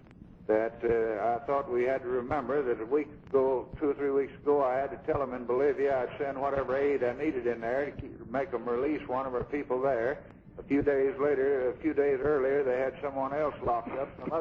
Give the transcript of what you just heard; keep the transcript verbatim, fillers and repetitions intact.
that uh, I thought we had to remember that a week ago, two or three weeks ago, I had to tell them in Bolivia I'd send whatever aid I needed in there to keep, make them release one of our people there. A few days later, a few days earlier, they had someone else locked up. Some